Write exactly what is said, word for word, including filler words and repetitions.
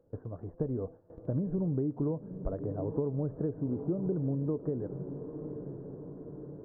su magisterio. También son un vehículo para que el autor muestre su visión del mundo Keller.